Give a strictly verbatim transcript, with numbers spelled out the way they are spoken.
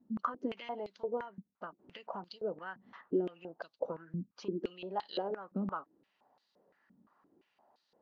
เข้าใจได้เลย เพราะว่าแบบด้วยความที่แบบว่า เราอยู่กับความชินตรงนี้แล้ว แล้วเราก็แบบ